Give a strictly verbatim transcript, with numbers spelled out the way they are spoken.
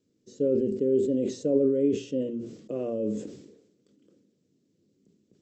so that there's an acceleration of